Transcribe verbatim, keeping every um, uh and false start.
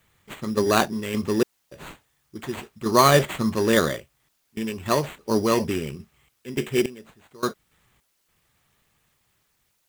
from the Latin name Valerius, which is derived from valere, meaning health or well-being, indicating its historic